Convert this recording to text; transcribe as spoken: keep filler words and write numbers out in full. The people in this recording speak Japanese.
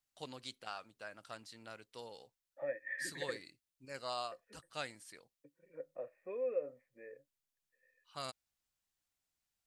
このギターみたいな感じになると、はい、すごい値が高いんですよ。あ、そうなんですね。はい、